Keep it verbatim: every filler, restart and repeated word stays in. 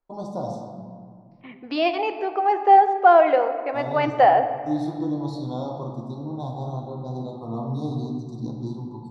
¿Cómo estás? Bien, ¿y tú cómo estás, Pablo? ¿Qué me Ay, cuentas? estoy súper emocionada porque tengo unas ganas locas de ir a Colombia y ahí te quería pedir un poquito.